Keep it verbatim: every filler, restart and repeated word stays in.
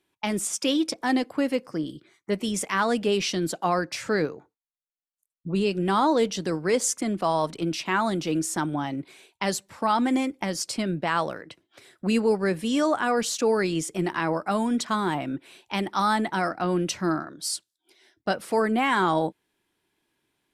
and state unequivocally that these allegations are true. We acknowledge the risks involved in challenging someone as prominent as Tim Ballard. We will reveal our stories in our own time and on our own terms. But for now,